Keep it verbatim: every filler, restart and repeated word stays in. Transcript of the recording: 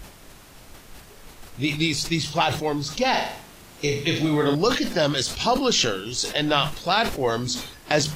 the, these these platforms get. If, if we were to look at them as publishers and not platforms, as